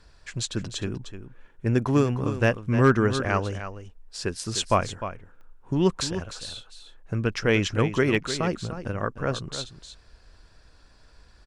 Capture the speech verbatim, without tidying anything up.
to the tube. In the gloom of that murderous alley sits the spider, who looks at us and betrays no great excitement at our presence.